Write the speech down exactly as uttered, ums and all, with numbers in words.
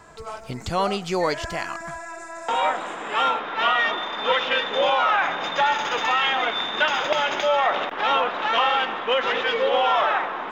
in Tony, Georgetown. War, no gun pushes war. Stop the violence, not one more. No gun pushes war.